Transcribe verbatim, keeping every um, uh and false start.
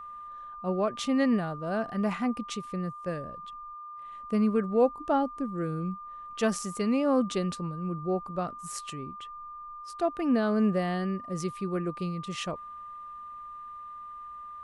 a watch in another, and a handkerchief in a third. Then he would walk about the room, just as any old gentleman would walk about the street, stopping now and then as if he were looking into shop.